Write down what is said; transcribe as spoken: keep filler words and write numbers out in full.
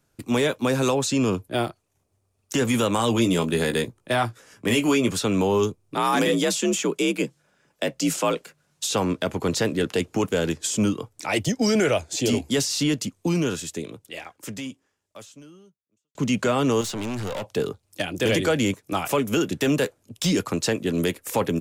Må jeg, må jeg have lov at sige noget? Ja. Det har vi været meget uenige om det her i dag. Ja. Men ikke uenige på sådan en måde. Nej, men det... jeg synes jo ikke, at de folk, som er på kontanthjælp, der ikke burde være det, snyder. Nej, de udnytter, siger de, du. Jeg siger, de udnytter systemet. Ja. Fordi at snyde, kunne de gøre noget, som ingen havde opdaget. Ja, det men det gør de ikke. Nej. Folk ved det. Dem, der giver kontanthjælpen væk, får dem